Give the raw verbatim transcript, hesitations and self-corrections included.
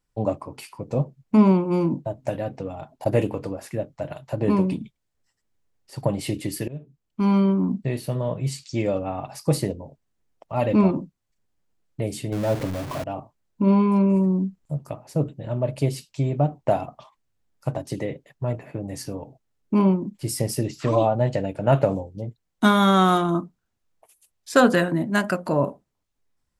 音楽を聴くことうんうん。だったり、あとは食べることが好きだったら、食べうるときん。にそこに集中する。うん。で、その意識が少しでもあれうばん。練習になると思うから、うん。なんかそうですね、あんまり形式ばった形でマインドフルネスをうん。実践する必要はないんじゃないかなと思うね。ああ、そうだよね。なんかこう、